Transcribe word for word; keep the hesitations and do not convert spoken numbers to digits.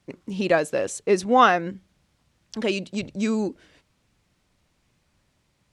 he does this is one, okay, you, you, you,